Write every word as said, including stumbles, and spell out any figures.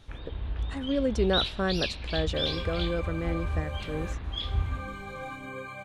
I really do not find much pleasure in going over manufactories.